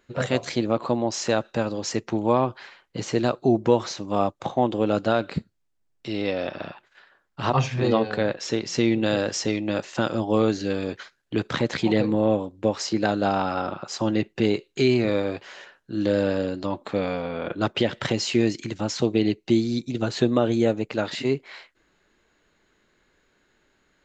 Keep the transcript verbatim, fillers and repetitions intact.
Le D'accord. prêtre, il va commencer à perdre ses pouvoirs et c'est là où Bors va prendre la dague et euh, Ah, rap- je vais. donc euh, euh, c'est c'est une euh, c'est une fin heureuse. euh, Le prêtre, il est Ok. mort. Bors, il a la son épée et euh, le donc euh, la pierre précieuse. Il va sauver les pays. Il va se marier avec l'archer.